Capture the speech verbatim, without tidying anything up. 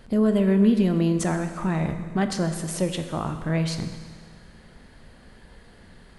No other remedial means are required, much less a surgical operation.